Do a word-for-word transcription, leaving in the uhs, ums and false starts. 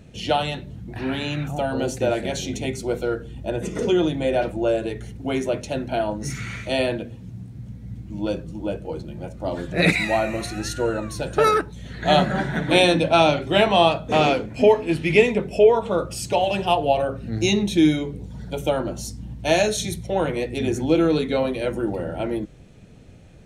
giant green How thermos that I guess she takes with her, and it's clearly made out of lead. It weighs like ten pounds, and lead, lead poisoning. That's probably the reason why most of the story I'm telling. Um, and uh, Grandma uh, pour, is beginning to pour her scalding hot water mm-hmm. into the thermos. As she's pouring it, it is literally going everywhere. I mean...